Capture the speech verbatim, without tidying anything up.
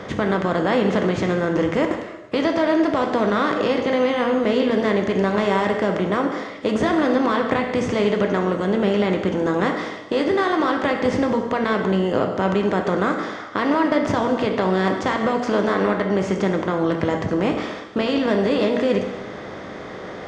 பண்ண போகிறதா இன்ஃபர்மேஷன் வந்து வந்திருக்கு. இதை தொடர்ந்து பார்த்தோன்னா ஏற்கனவே நான் மெயில் வந்து அனுப்பியிருந்தாங்க. யாருக்கு அப்படின்னா எக்ஸாமில் வந்து மால் ப்ராக்டிஸில் ஈடுபட்டவங்களுக்கு வந்து மெயில் அனுப்பியிருந்தாங்க. எதனால மால் ப்ராக்டிஸ்னு புக் பண்ண அப்படி அப்படின்னு பார்த்தோன்னா அன்வான்ட் சவுண்ட் கேட்டவங்க, சேட் பாக்ஸில் வந்து அன்வான்ட் மெசேஜ் அனுப்பினவங்களுக்கு எல்லாத்துக்குமே மெயில் வந்து என்கொயரி